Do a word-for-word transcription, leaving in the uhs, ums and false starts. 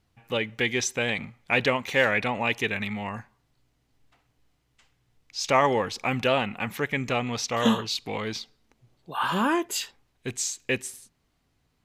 like biggest thing. I don't care. I don't like it anymore. Star Wars. I'm done. I'm freaking done with Star Wars, boys. What? It's it's